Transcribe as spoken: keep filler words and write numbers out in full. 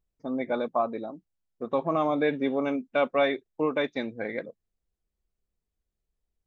সন্ধিকালে পা দিলাম। তো তখন আমাদের জীবনটা প্রায় পুরোটাই চেঞ্জ হয়ে গেল।